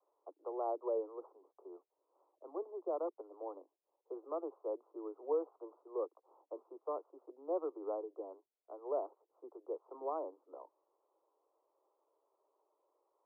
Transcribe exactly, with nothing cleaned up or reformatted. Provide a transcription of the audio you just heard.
the lad lay and listened to. And when he got up in the morning, his mother said she was worse than she looked, and she thought she should never be right again unless she could get some lion's milk.